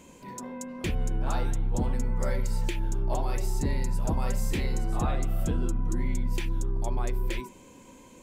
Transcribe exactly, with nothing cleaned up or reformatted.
I won't embrace all my sins, all my sins. I feel a breeze on my face.